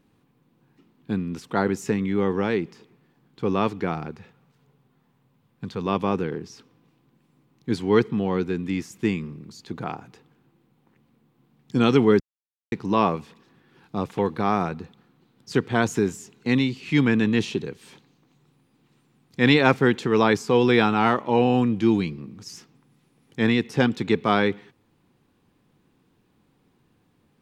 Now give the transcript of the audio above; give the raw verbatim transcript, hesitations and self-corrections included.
And the scribe is saying, you are right to love God and to love others is worth more than these things to God. In other words, love uh, for God surpasses any human initiative, any effort to rely solely on our own doings, any attempt to get by